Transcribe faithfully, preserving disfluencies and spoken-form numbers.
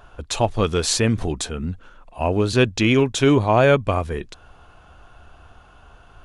Top of the simpleton, I was a deal too high above it.